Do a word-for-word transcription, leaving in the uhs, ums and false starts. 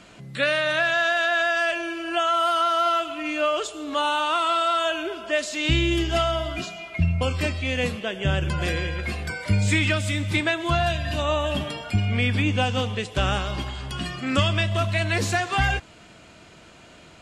¡Qué labios maldecidos! ¿Por qué quieren dañarme? Si yo sin ti me muero, mi vida ¿dónde está? No me toquen ese bar.